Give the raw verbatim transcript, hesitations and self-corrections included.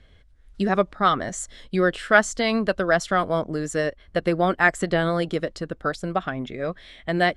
You have a promise. You are trusting that the restaurant won't lose it, that they won't accidentally give it to the person behind you, and that